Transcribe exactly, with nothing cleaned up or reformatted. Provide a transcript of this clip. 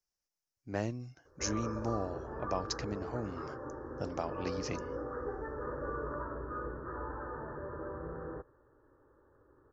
Men dream more about coming home than about leaving.